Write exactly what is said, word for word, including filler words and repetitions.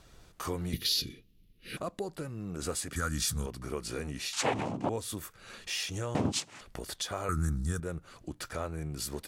komiksy. A potem zasypialiśmy odgrodzeni ścianą włosów, śniąc pod czarnym niebem utkanym złotymi